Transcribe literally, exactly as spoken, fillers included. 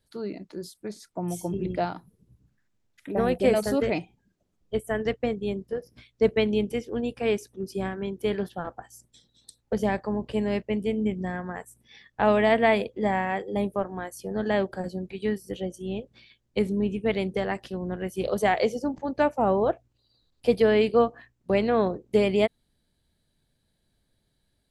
estudio, entonces pues como Sí, complicado. La no, y gente que no están, de- surge. están dependientes, dependientes única y exclusivamente de los papás. O sea, como que no dependen de nada más. Ahora la, la, la información o la educación que ellos reciben es muy diferente a la que uno recibe. O sea, ese es un punto a favor que yo digo, bueno, deberían